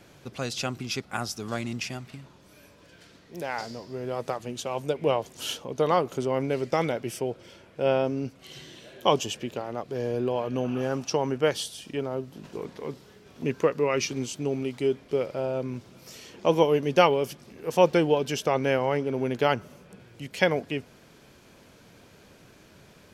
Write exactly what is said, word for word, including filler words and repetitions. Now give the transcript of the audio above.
the Players' Championship as the reigning champion? Nah, not really. I don't think so. I've ne- well, I don't know, because I've never done that before. Um, I'll just be going up there like I normally am, trying my best. You know, I, I, my preparation's normally good, but um, I've got to hit my double. If, if I do what I've just done now, I ain't going to win a game. You cannot give